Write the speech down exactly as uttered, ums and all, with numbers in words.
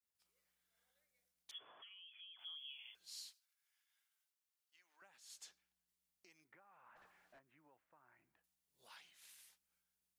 You rest in God, and you will find life.